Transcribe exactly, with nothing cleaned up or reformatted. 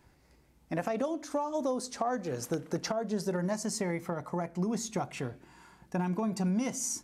And if I don't draw all those charges, the, the charges that are necessary for a correct Lewis structure, then I'm going to miss